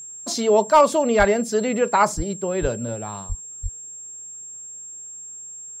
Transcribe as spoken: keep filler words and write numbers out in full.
我告诉你啊，连殖利率就打死一堆人了啦。